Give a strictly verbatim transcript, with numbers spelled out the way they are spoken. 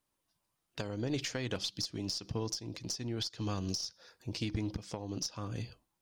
There are many trade-offs between supporting continuous commands and keeping performance high.